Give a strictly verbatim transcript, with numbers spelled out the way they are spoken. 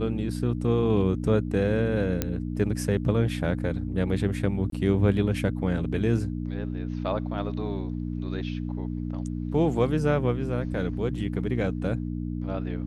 Falando nisso, eu tô, tô até tendo que sair pra lanchar, cara. Minha mãe já me chamou aqui, eu vou ali lanchar com ela, beleza? Beleza. Fala com ela do, do leite de coco, então. Pô, vou avisar, vou avisar, cara. Boa dica, obrigado, tá? Valeu.